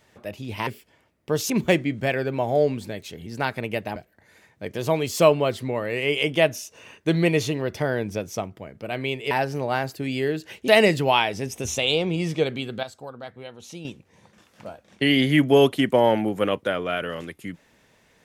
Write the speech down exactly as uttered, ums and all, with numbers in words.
that he has. Brissett might be better than Mahomes next year. He's not going to get that better. Like, there's only so much more. It, it gets diminishing returns at some point. But, I mean, it has in the last two years. Percentage-wise, it's the same. He's going to be the best quarterback we've ever seen. But he he will keep on moving up that ladder on the Q B.